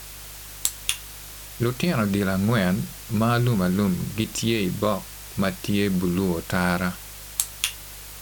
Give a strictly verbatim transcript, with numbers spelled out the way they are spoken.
Lutino di ang'wen ma alum alum gitye i bok ma tye bulu otara.